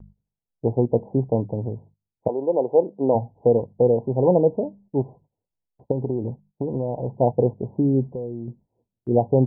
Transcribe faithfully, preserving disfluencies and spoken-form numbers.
Yo soy taxista, entonces. Saliendo en el sol, no, cero. Pero si salgo en la noche, uff, está increíble. ¿Sí? No, está fresquecito y, y la gente